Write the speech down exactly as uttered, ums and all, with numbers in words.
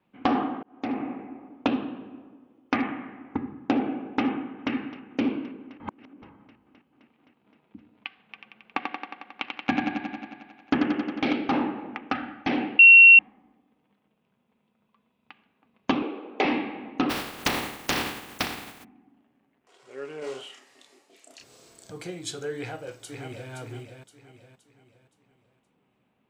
There it is. Okay, so there you have it. We have, we have, we have, we have.